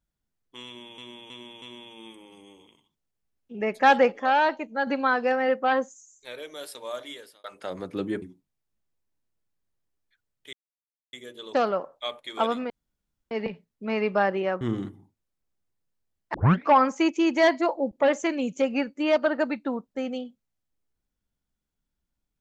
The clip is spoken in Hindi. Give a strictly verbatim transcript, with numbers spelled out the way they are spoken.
हम्म। देखा देखा कितना दिमाग है मेरे पास। अरे मैं सवाल ही आसान था मतलब ये। ठीक ठीक है चलो। चलो आपकी अब बारी। मेरी मेरी बारी अब। हम्म। कौन सी चीज है जो ऊपर से नीचे गिरती है पर कभी टूटती नहीं?